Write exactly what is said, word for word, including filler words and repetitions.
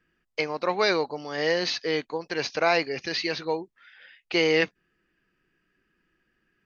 en otro juego como es eh, Counter-Strike, este C S G O, que es